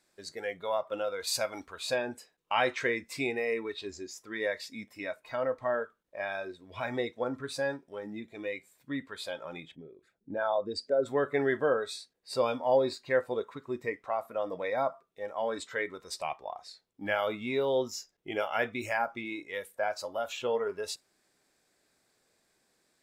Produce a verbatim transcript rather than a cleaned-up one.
is going to go up another seven percent. I trade T N A, which is its three X E T F counterpart, as why make one percent when you can make three percent on each move? Now, this does work in reverse, so I'm always careful to quickly take profit on the way up and always trade with a stop loss. Now, yields, you know, I'd be happy if that's a left shoulder, this